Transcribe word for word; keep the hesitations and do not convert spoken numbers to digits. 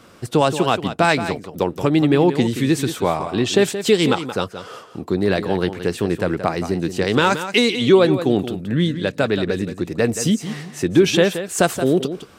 Restauration rapide. Par exemple, dans le premier numéro qui est diffusé ce soir, les chefs Thierry Marx, hein. On connaît la grande réputation des tables parisiennes de Thierry Marx, et Johan Comte. Lui, la table elle est basée du côté d'Annecy. Ces deux chefs s'affrontent